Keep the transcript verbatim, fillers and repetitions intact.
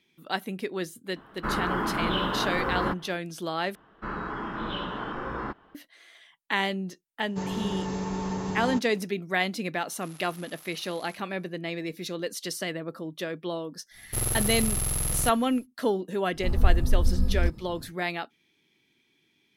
I think it was the, the Channel ten show Alan Jones Live. And and he, Alan Jones had been ranting about some government official. I can't remember the name of the official. Let's just say they were called Joe Bloggs. And then someone called who identified themselves as Joe Bloggs rang up